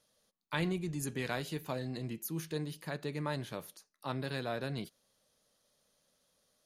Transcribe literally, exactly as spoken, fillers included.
Einige dieser Bereiche fallen in die Zuständigkeit der Gemeinschaft, andere leider nicht.